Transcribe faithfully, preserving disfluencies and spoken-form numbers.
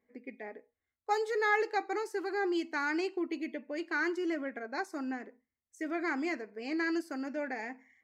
எடுத்துக்கிட்டாரு. கொஞ்ச நாளுக்கு அப்புறம் சிவகாமியை தானே கூட்டிக்கிட்டு போய் காஞ்சியில விடுறதா சொன்னாரு. சிவகாமி அதை வேணான்னு சொன்னதோட